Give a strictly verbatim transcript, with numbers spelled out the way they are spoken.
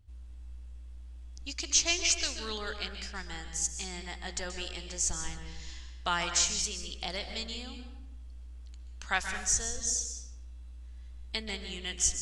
You can change the ruler increments in Adobe InDesign by choosing the Edit menu, Preferences, and then Units